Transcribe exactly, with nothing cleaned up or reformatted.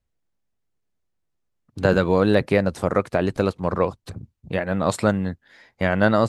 ده ده بقول لك ايه، انا اتفرجت عليه ثلاث مرات. يعني انا اصلا يعني انا